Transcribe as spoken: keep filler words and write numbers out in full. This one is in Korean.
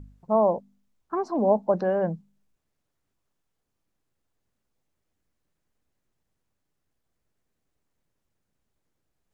그래서 항상 먹었거든.